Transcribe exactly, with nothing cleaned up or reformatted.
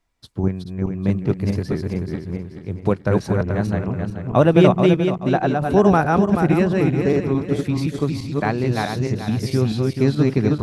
Estuve en un mentio que es en Puerta de Sagrada, ¿no? Ahora bien, la, la forma, ambos preferirías de, de productos físicos, digitales, servicios, ¿qué es lo que de